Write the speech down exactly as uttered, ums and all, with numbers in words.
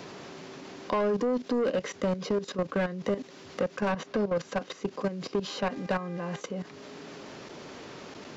Although two extensions were granted, the cluster was subsequently shut down last year.